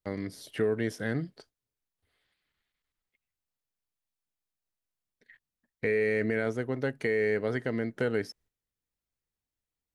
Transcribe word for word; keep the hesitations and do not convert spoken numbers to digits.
Journey's End. Eh, mira, haz de cuenta que básicamente la